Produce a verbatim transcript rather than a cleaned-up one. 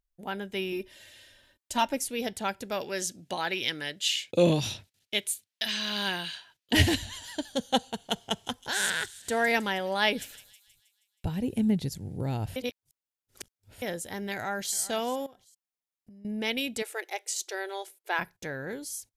one of the topics we had talked about was body image. Oh, it's uh, story of my life. Body image is rough. It is, and there are so many different external factors